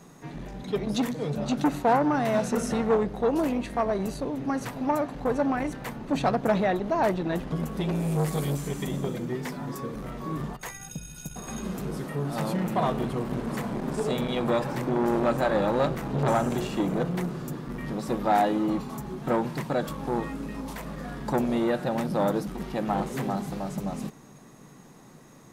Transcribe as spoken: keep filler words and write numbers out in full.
De, de que forma é acessível e como a gente fala isso, mas com uma coisa mais puxada para a realidade, né? Tipo, tem um restaurante preferido além desse que você... Você, você tinha me falado de algum? Sim, eu gosto do Lazarela, que é lá no Bexiga, que você vai pronto para, tipo, comer até umas horas, porque é massa, massa, massa, massa.